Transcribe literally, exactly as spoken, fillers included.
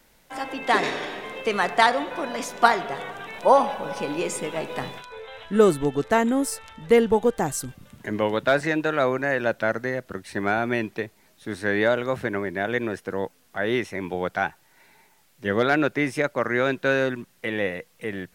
Capitán, te mataron por la espalda. Oh, Jorge Eliezer Gaitán. Los bogotanos del Bogotazo. En Bogotá, siendo la una de la tarde aproximadamente, sucedió algo fenomenal en nuestro país, en Bogotá. Llegó la noticia, corrió en todo el, el, el